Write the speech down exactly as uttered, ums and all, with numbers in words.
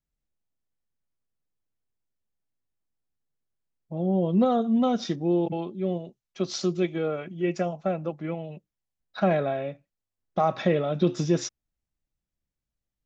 哦，那那岂不用就吃这个椰浆饭都不用菜来搭配了，就直接吃？